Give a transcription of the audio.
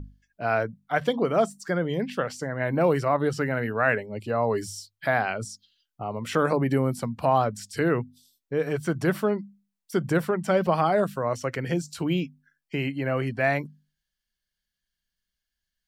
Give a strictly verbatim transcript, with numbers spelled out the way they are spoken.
Uh, I think with us, it's going to be interesting. I mean, I know he's obviously going to be writing like he always has. Um, I'm sure he'll be doing some pods too. It, it's a different, it's a different type of hire for us. Like in his tweet, he, you know, he thanked